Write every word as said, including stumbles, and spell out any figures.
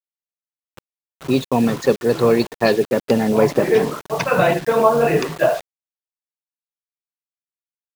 Each form except rhetoric has a captain and vice captain.